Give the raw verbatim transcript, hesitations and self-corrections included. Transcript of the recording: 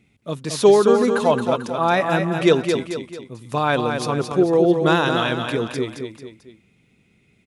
Of disorderly conduct I am guilty. Of violence on a poor old man I am guilty.